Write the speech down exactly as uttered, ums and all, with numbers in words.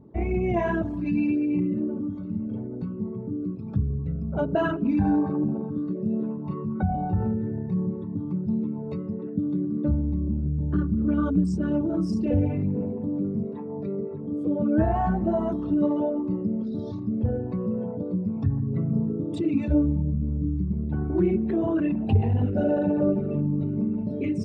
way I feel about you. Promise I will stay forever close to you. We go together. It's